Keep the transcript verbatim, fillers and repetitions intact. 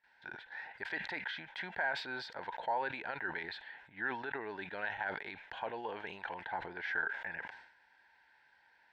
If it takes you two passes of a quality underbase, you're literally going to have a puddle of ink on top of the shirt, and it